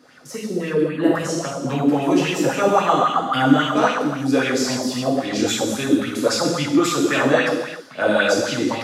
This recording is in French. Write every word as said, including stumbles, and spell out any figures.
C'est qu'on l'apprécie pas. Donc pour votre jeu, ça peut avoir un, un impact où vous avez le sentiment que les jeux sont faits de toute façon, qu'il peut se permettre euh, ce qu'il est